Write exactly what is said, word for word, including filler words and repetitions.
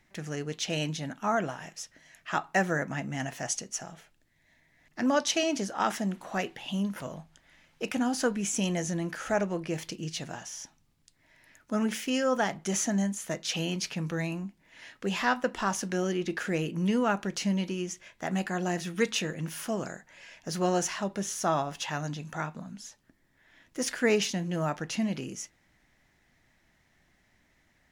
with change in our lives, however it might manifest itself. And while change is often quite painful, it can also be seen as an incredible gift to each of us. When we feel that dissonance that change can bring, we have the possibility to create new opportunities that make our lives richer and fuller, as well as help us solve challenging problems. This creation of new opportunities